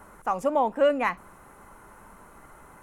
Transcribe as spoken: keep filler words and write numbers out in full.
สองชั่วโมงครึ่งไง